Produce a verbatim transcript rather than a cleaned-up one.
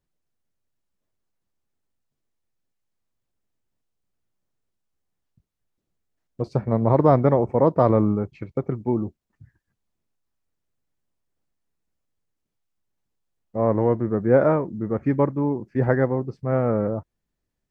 بس احنا النهارده عندنا اوفرات على التيشيرتات البولو. اه، اللي هو بيبقى بياقة، وبيبقى فيه برضو في حاجة برضو اسمها